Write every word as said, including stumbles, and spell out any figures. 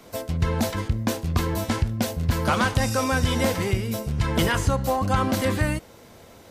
Kamate comme l'idée, il y a ce programme T V.